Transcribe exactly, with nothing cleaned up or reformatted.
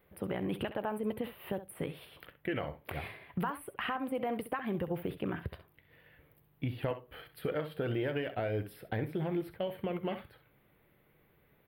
zu werden. Ich glaube, da waren Sie Mitte vierzig. Genau, ja. Was haben Sie denn bis dahin beruflich gemacht? Ich habe zuerst eine Lehre als Einzelhandelskaufmann gemacht.